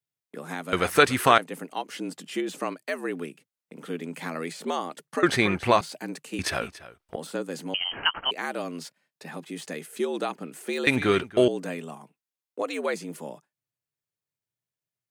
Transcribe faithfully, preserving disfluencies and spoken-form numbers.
You'll have over thirty-five different options to choose from every week, including Calorie Smart, Protein Plus, and Keto. Also, there's more add-ons to help you stay fueled up and feeling good all day long. What are you waiting for?